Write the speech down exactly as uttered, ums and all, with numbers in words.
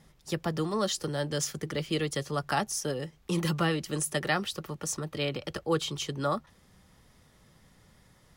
Я подумала, что надо сфотографировать эту локацию и добавить в Инстаграм, чтобы вы посмотрели. Это очень чудно.